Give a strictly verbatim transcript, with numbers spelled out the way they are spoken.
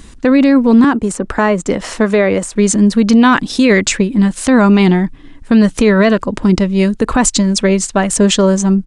The reader will not be surprised if, for various reasons, we do not here treat in a thorough manner, from the theoretical point of view, the questions raised by socialism.